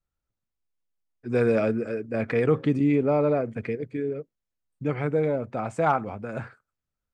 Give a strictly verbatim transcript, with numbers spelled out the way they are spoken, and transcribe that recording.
ده ده, ده, ده كايروكي دي، لا لا لا، ده كايروكي ده، ده محتاجة بتاع ساعة لوحدها.